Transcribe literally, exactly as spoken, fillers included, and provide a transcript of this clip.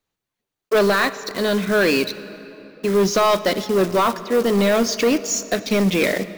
Relaxed and unhurried, he resolved that he would walk through the narrow streets of Tangier,